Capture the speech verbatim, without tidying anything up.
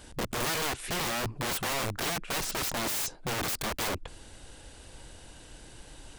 The prevailing feeling was one of great restlessness and discontent.